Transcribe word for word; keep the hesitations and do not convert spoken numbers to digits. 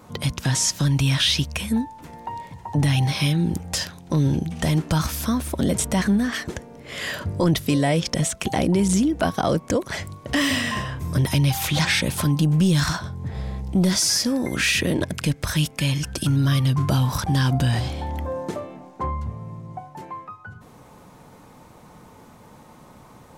etwas von dir schicken? Dein Hemd und dein Parfum von letzter Nacht und vielleicht das kleine Silberauto und eine Flasche von die Bier, das so schön hat geprickelt in meine Bauchnabel.